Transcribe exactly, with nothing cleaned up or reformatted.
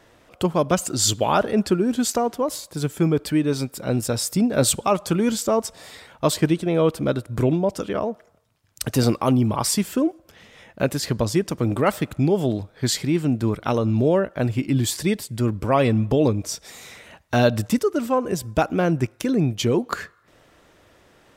toch wel best zwaar in teleurgesteld was. Het is een film uit twintig zestien en zwaar teleurgesteld als je rekening houdt met het bronmateriaal. Het is een animatiefilm en het is gebaseerd op een graphic novel geschreven door Alan Moore en geïllustreerd door Brian Bolland. Uh, de titel daarvan is Batman The Killing Joke.